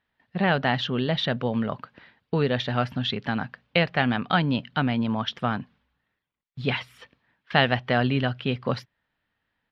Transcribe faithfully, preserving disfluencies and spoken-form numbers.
Ráadásul le se bomlok, újra se hasznosítanak. Értelmem annyi, amennyi most van. Yes! Felvette a lila kék oszt.